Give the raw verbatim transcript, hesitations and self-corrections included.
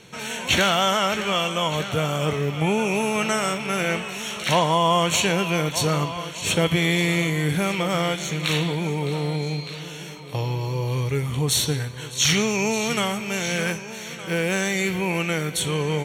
کربلا درمونم عاشقتم شبیه مجنون آره حسین جونم ایوون تو